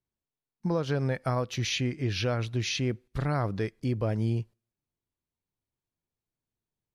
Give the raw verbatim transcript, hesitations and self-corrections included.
Блаженны алчущие и жаждущие правды, ибо они